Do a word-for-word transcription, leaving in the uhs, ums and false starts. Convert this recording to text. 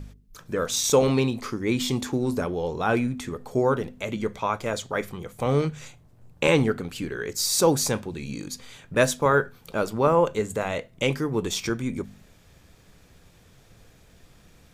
There are so many creation tools that will allow you to record and edit your podcast right from your phone and your computer. It's so simple to use. Best part as well is that Anchor will distribute your